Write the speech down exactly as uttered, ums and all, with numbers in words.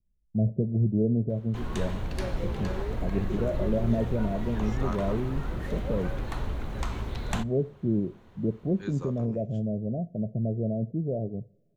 mas que a gordura nos órgãos internos. Assim, a gordura ela é armazenada em alguns lugares estratégicos. Você, depois que não tem mais lugar para armazenar, começa a armazenar entre os órgãos.